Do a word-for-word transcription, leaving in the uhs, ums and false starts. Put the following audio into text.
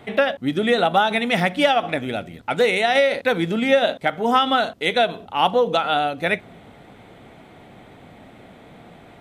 විදුලිය ලබා ගැනීමේ හැකියාවක් නැති වෙලා තියෙනවා. අද ඒ අයට විදුලිය කැපුවාම ඒක ආපහු කෙනෙක්